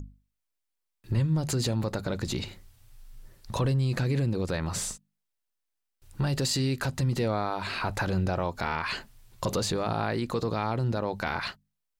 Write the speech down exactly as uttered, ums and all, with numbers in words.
年末ジャンボ宝くじ、これに限るんでございます。毎年買ってみては当たるんだろうか、今年はいいことがあるんだろうか、